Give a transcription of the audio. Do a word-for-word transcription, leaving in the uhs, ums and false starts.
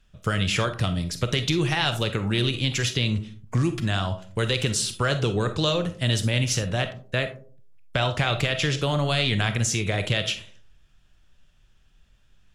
for any shortcomings, but they do have like a really interesting group now where they can spread the workload. And as Manny said, that that bell cow catcher's going away. You're not going to see a guy catch